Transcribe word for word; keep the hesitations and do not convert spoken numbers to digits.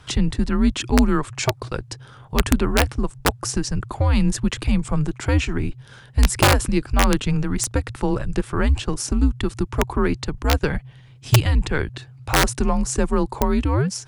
to the rich odor of chocolate, or to the rattle of boxes and coins which came from the treasury, and scarcely acknowledging the respectful and deferential salute of the procurator brother, he entered, passed along several corridors,